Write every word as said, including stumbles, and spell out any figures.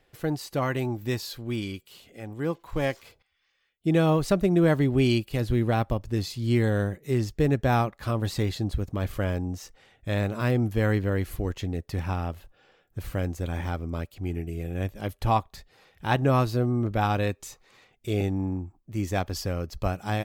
Friends starting this week. And real quick, you know, something new every week as we wrap up this year has been about conversations with my friends. And I am very, very fortunate to have the friends that I have in my community. And I've, I've talked ad nauseum about it in these episodes, but I,